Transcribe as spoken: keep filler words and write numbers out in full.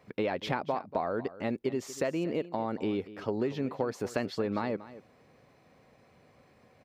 A I chatbot, Bard, and it is setting it on a collision course, essentially, in my